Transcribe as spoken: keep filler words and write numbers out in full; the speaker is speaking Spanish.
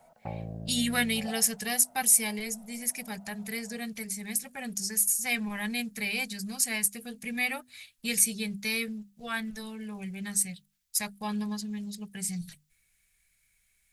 Y bueno, y los otros parciales dices que faltan tres durante el semestre, pero entonces se demoran entre ellos, ¿no? O sea, este fue el primero y el siguiente, ¿cuándo lo vuelven a hacer? O sea, ¿cuándo más o menos lo presentan?